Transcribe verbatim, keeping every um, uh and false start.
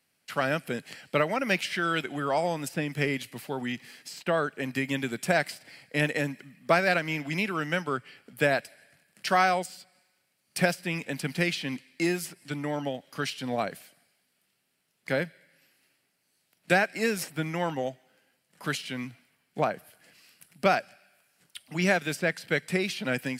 triumphant. But I want to make sure that we're all on the same page before we start and dig into the text. And, and by that I mean we need to remember that trials, testing, and temptation is the normal Christian life. Okay? That is the normal Christian life. But we have this expectation, I think,